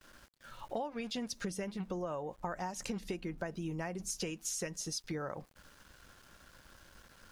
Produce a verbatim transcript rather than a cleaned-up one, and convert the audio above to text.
All regions presented below are as configured by the United States Census Bureau.